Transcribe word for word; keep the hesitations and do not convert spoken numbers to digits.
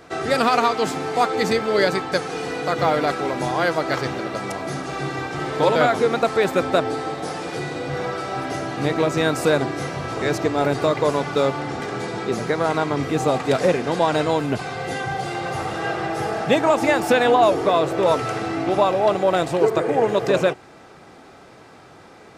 Pien harhautus pakki sivuun ja sitten takaa yläkulmaa. Aivan käsittämätön maali. kolmekymmentä pistettä. Niklas Jensen keskimäärin takonut viime kevään M M-kisat ja erinomainen on Niklas Jensenin laukaus. Tuo kuvailu on monen suusta kuulunut ja se